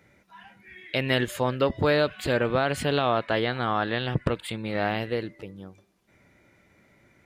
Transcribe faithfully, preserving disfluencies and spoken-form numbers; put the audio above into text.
En el fondo puede observarse la batalla naval en las proximidades del peñón.